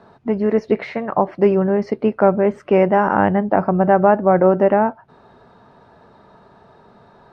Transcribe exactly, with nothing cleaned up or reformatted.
The jurisdiction of the university covers Kheda, Anand, Ahmedabad, Vadodara,